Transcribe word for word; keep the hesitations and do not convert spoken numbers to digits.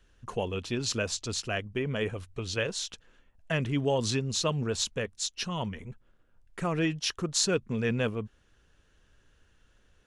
qualities Lester Slagby may have possessed, and he was in some respects charming, courage could certainly never